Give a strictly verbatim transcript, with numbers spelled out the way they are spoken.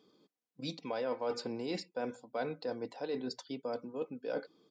Wiedmeyer war zunächst beim Verband der Metallindustrie Baden-Württemberg